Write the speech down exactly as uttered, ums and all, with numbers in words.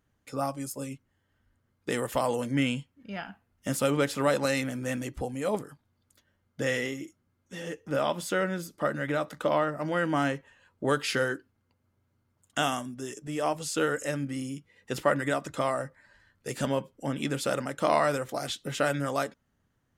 because obviously they were following me. Yeah. And so I moved back to the right lane, and then they pulled me over. They, the officer and his partner get out the car. I'm wearing my work shirt. Um, the, the officer and the his partner get out the car. They come up on either side of my car. They're flash. They're shining their light.